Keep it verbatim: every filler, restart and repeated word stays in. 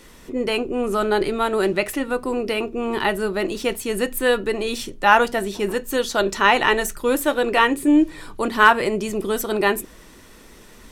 denken, sondern immer nur in Wechselwirkungen denken. Also wenn ich jetzt hier sitze, bin ich dadurch, dass ich hier sitze, schon Teil eines größeren Ganzen und habe in diesem größeren Ganzen